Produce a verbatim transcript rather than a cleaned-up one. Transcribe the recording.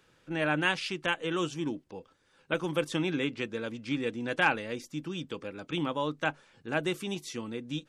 nella nascita e lo sviluppo. La conversione in legge della vigilia di Natale ha istituito per la prima volta la definizione di